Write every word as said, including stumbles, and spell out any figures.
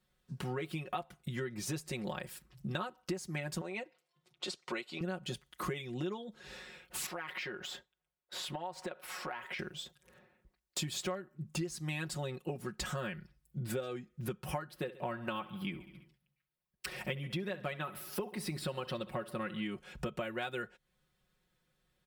breaking up your existing life, not dismantling it, just breaking it up, just creating little fractures, small step fractures to start dismantling over time the, the parts that are not you. And you do that by not focusing so much on the parts that aren't you, but by rather